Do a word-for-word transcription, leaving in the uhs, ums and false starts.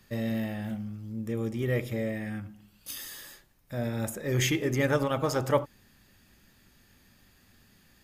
E, devo dire che eh, è, usci- è diventata una cosa troppo